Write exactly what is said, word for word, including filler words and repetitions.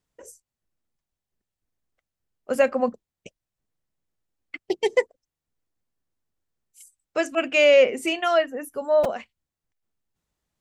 O sea, como, pues porque sí, no, es, es como,